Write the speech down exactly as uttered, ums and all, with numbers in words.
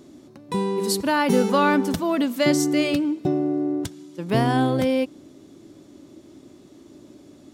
Je verspreidde warmte voor de vesting, terwijl ik